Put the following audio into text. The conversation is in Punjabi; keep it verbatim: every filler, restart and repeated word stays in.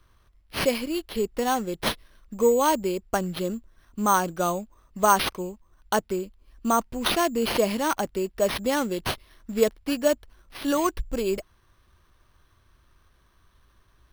ਸ਼ਹਿਰੀ ਖੇਤਰਾਂ ਵਿੱਚ ਗੋਆ ਦੇ ਪੰਜਿਮ, ਮਾਰਗਾਓ, ਵਾਸਕੋ ਅਤੇ ਮਾਪੁਸਾ ਦੇ ਸ਼ਹਿਰਾਂ ਅਤੇ ਕਸਬਿਆਂ ਵਿੱਚ ਵਿਅਕਤੀਗਤ ਫਲੋਟ ਪਰੇਡ